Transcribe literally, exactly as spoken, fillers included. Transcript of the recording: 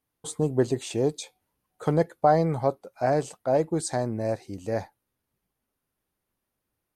усныг бэлэгшээж Конекбайн хот айл гайгүй сайн найр хийлээ.